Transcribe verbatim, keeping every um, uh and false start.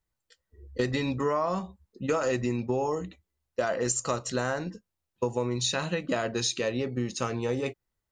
ادینبرا یا ادینبورگ در اسکاتلند دومین شهر گردشگری بریتانیای